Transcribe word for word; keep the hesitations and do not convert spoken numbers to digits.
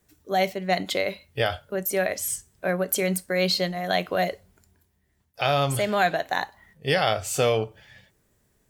life adventure. Yeah. What's yours? Or what's your inspiration? Or like what? Um, Say more about that. Yeah. So